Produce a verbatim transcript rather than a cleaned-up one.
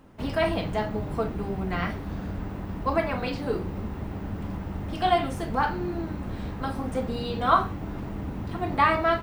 พี่ก็เห็นจากมุมคนดูนะว่ามันยังไม่ถึงพี่ก็เลยรู้สึกว่าอืมมันคงจะดีเนาะถ้ามันได้มาก